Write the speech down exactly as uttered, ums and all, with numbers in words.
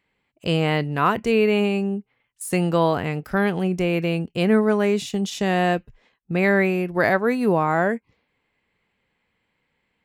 and not dating, single and currently dating, in a relationship, married, wherever you are,